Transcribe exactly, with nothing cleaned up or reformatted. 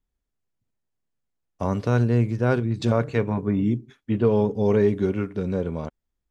Antalya'ya gider bir cağ kebabı yiyip bir de o orayı görür dönerim artık.